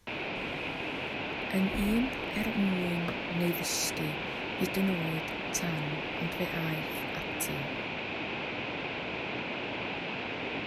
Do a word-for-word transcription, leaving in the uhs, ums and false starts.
Yn un er mwyn neu ddysgu hyd yn oed tan ond fe aeth ati.